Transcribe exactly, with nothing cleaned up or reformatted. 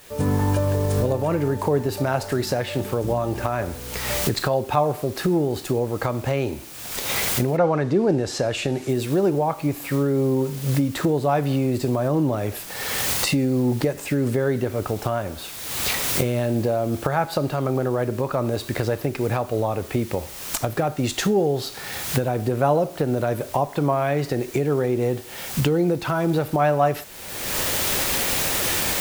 Well, I've wanted to record this mastery session for a long time. It's called Powerful Tools to Overcome Pain. And what I want to do in this session is really walk you through the tools I've used in my own life to get through very difficult times. And um, perhaps sometime I'm going to write a book on this because I think it would help a lot of people. I've got these tools that I've developed and that I've optimized and iterated during the times of my life